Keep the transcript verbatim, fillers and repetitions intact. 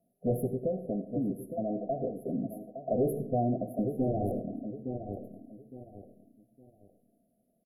Classification is, among other things, a discipline of engineering.